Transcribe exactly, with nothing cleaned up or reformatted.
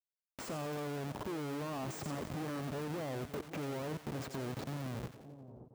Sorrow and cruel loss might be on their way, but joy was waiting.